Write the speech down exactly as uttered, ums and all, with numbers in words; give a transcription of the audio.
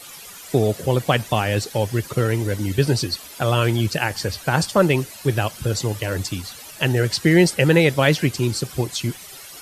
for qualified buyers of recurring revenue businesses, allowing you to access fast funding without personal guarantees. And their experienced M and A advisory team supports you